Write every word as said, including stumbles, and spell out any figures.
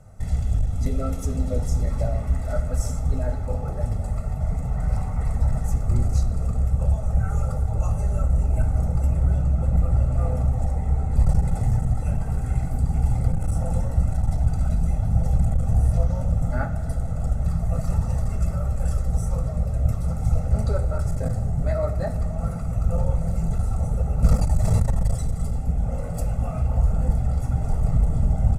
Sinunod-sunod sila tapos inari ko ko lang si Bridge. Ha? Ang Cloudmaster? May order?